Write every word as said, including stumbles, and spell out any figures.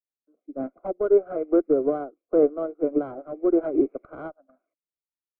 สินะเขาบ่ได้ให้เบิดแบบว่าแขวงน้อยแขวงหลายเขาบ่ได้ให้เอกภาพนะ